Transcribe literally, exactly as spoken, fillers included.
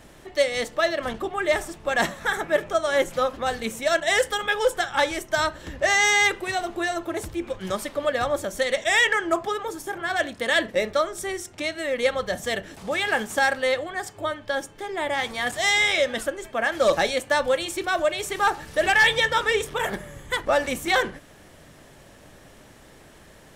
Spider-Man, ¿cómo le haces para ver todo esto? ¡Maldición! ¡Esto no me gusta! ¡Ahí está! ¡Eh! Cuidado, cuidado con ese tipo. No sé cómo le vamos a hacer. ¡Eh! No, no podemos hacer nada, literal. Entonces, ¿qué deberíamos de hacer? Voy a lanzarle unas cuantas telarañas. ¡Eh! Me están disparando. Ahí está, buenísima, buenísima. ¡Telarañas! ¡No me disparan! ¡Maldición!